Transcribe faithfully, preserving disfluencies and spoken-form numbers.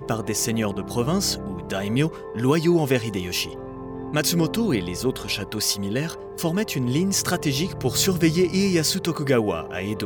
par des seigneurs de province ou daimyo loyaux envers Hideyoshi. Matsumoto et les autres châteaux similaires formaient une ligne stratégique pour surveiller Ieyasu Tokugawa à Edo.